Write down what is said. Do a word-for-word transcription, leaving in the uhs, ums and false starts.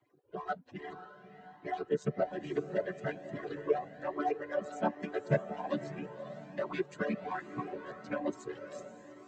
Now this ability to penetrate really well, however, knows something of technology that we've trademarked called IntelliSense.